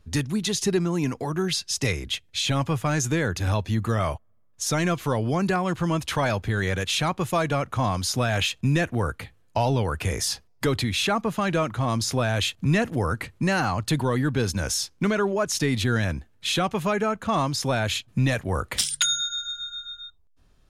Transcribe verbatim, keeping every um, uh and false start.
Did we just hit a million orders? Stage. Shopify's there to help you grow. Sign up for a one dollar per month trial period at shopify.com slash network, all lowercase. Go to shopify.com slash network now to grow your business. No matter what stage you're in, shopify.com slash network.